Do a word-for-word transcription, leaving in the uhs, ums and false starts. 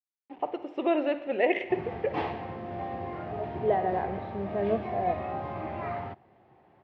حطت السوبر جيت في الاخر. لا لا لا مش مش هنروح.